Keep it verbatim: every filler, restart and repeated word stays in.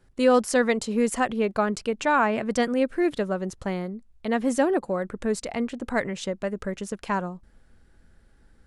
The old servant to whose hut he had gone to get dry evidently approved of Levin's plan, and of his own accord proposed to enter the partnership by the purchase of cattle.